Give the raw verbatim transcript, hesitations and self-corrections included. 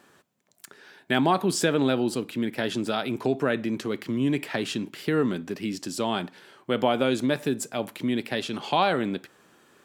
Now, Michael's seven levels of communications are incorporated into a communication pyramid that he's designed, whereby those methods of communication higher in the